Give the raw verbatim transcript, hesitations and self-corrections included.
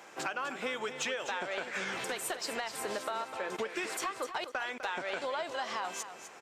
And I'm here with Jill. Barry, to make such a mess in the bathroom. With this tackle, bang, Barry, all over the house.